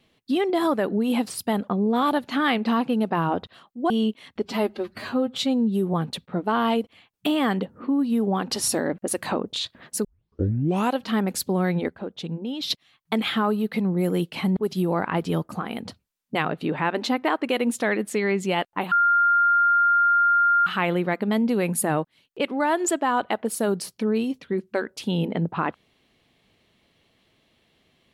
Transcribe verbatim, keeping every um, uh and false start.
You know that we have spent a lot of time talking about what the type of coaching you want to provide and who you want to serve as a coach. So a lot of time exploring your coaching niche and how you can really connect with your ideal client. Now, if you haven't checked out the Getting Started series yet, I highly recommend doing so. It runs about episodes three through thirteen in the podcast.